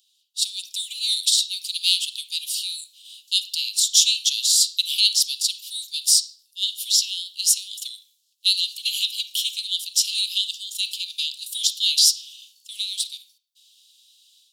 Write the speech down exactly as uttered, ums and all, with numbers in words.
So in thirty years, you can imagine there have been a few updates, changes, enhancements, improvements. Bob Frisell is the author, and I'm going to have him kick it off and tell you how the whole thing came about in the first place thirty years ago.